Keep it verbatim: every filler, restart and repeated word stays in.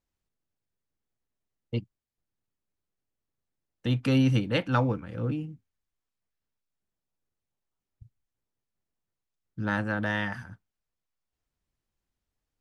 Ti- Tiki thì dead lâu rồi mày ơi. Lazada hả?